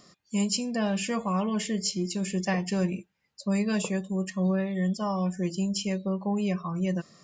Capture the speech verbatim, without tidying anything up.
年轻的施华洛世奇就是在这里从一个学徒成为人造水晶切割工业行业的